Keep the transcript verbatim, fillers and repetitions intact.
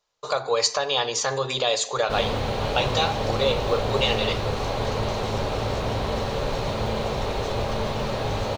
Azokako standean izango dira eskuragai, baita gure webgunean ere.